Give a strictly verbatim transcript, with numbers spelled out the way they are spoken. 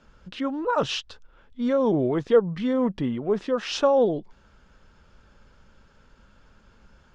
You must. You, with your beauty, with your soul.